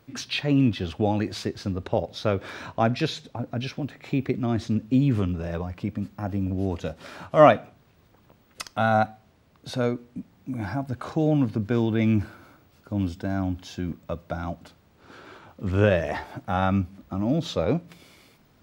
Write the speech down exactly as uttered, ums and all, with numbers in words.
changes while it sits in the pot. So I'm just, I just want to keep it nice and even there by keeping adding water. All right, uh, so we have the corner of the building comes down to about there, um, and also